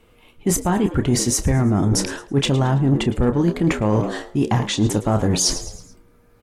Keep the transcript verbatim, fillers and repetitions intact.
His body produces pheromones which allow him to verbally control the actions of others.